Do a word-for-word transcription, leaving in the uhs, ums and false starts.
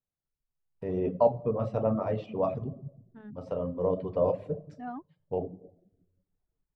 إيه، أب مثلا عايش لوحده، مم. مثلا مراته توفت، اه. هو